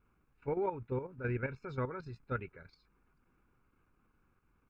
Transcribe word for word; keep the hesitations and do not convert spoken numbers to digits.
Fou autor de diverses obres històriques.